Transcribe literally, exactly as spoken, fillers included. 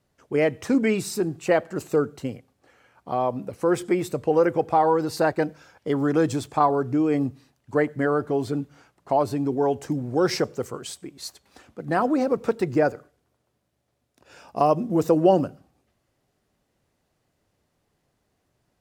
We had two beasts in chapter thirteen. Um, the first beast, the political power. The second, a religious power doing great miracles and causing the world to worship the first beast. But now we have it put together um, with a woman.